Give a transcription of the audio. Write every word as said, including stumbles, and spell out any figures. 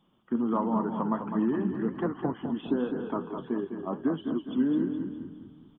que nous avons récemment créé, lequel fonds fiduciaire est adossé à deux structures